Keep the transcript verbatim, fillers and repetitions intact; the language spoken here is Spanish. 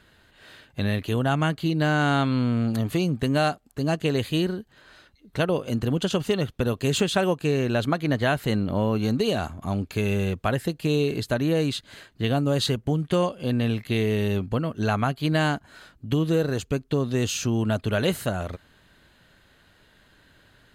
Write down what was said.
en el que una máquina, en fin, tenga, tenga que elegir, claro, entre muchas opciones, pero que eso es algo que las máquinas ya hacen hoy en día, aunque parece que estaríais llegando a ese punto en el que, bueno, la máquina dude respecto de su naturaleza.